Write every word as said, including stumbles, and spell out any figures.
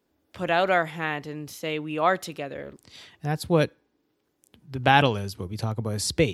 put out our hand and say we are together. And that's what the battle is. What we talk about is space.